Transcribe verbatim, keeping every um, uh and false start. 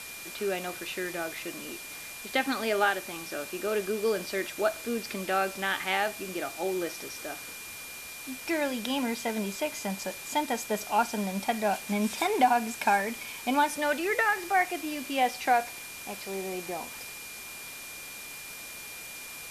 the two I know for sure dogs shouldn't eat. There's definitely a lot of things though. If you go to Google and search what foods can dogs not have, you can get a whole list of stuff. Girly Gamer seventy-six sent us this awesome Nintendo Nintendogs card and wants to know, do your dogs bark at the U P S truck? Actually, they don't.